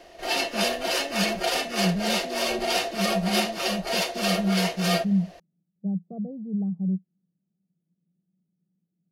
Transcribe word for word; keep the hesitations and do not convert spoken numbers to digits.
सबै जिल्लाहरू